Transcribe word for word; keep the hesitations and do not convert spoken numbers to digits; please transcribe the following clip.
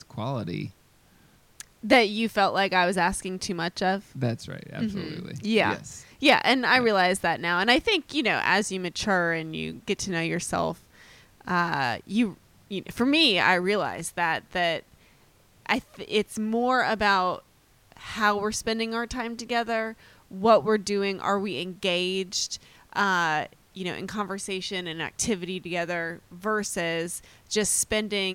quality that you felt like I was asking too much of. That's right. Absolutely. Mm-hmm. Yeah. Yes. Yeah. And I realize that now. And I think, you know, as you mature and you get to know yourself, uh, you, you for me, I realize that, that I, th- it's more about how we're spending our time together, what we're doing. Are we engaged, uh, you know, in conversation and activity together versus just spending